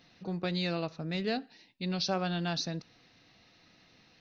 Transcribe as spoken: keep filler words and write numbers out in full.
companyia de la femella i no saben anar sense